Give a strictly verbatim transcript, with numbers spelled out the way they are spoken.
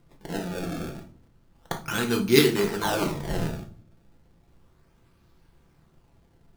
I ended up getting it, and I